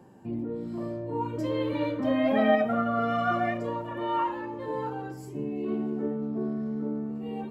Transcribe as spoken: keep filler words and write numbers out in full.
Und in die